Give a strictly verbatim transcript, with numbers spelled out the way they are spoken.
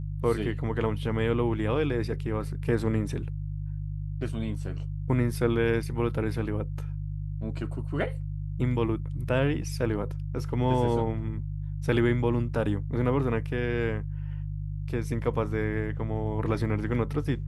Porque Sí, como que la muchacha medio lo bulleaba y le decía que, iba a ser- que es un incel. es un incel. Un incel es involuntario celibato. ¿Un qué? ¿Qué? ¿Qué? Involuntary celibate. Es ¿Qué es como eso? un célibe involuntario. Es una persona que, que es incapaz de como relacionarse con otros y